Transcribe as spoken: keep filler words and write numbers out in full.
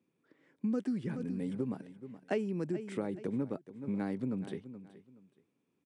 ꯃꯗꯨ ꯌꯥꯝꯅ ꯅꯩꯕ ꯃꯥꯜꯂꯤ꯫ ꯑꯩ ꯃꯗꯨ ꯇ꯭ꯔꯥꯏ ꯇꯧꯅꯕ ꯉꯥꯏꯕ ꯉꯝꯗ꯭ꯔꯦ꯫